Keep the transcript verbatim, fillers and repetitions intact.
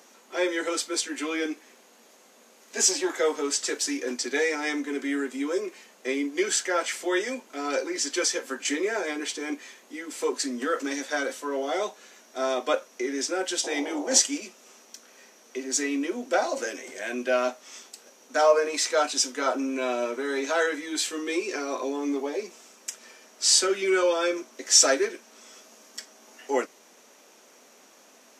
I am your host, Mister Julian. This is your co-host, Tipsy, and today I am going to be reviewing a new scotch for you. Uh, at least it just hit Virginia. I understand you folks in Europe may have had it for a while. Uh, but it is not just a new whiskey, it is a new Balvenie. And uh, Balvenie scotches have gotten uh, very high reviews from me uh, along the way. So you know I'm excited. Or